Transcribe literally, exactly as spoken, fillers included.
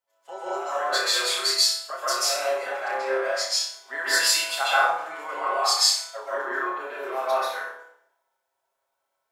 Full hardware accessories, front and side impact airbags, rear seat child door locks, a rear window defroster,